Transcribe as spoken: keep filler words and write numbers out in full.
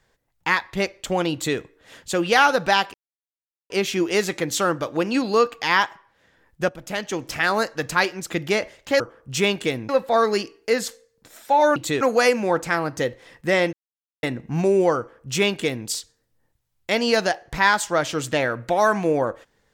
at pick twenty-two. So yeah, the back issue is a concern, but when you look at the potential talent the Titans could get, Caleb Jenkins, Caleb Farley is far away more talented than Moore, Jenkins, any of the pass rushers there, Barmore,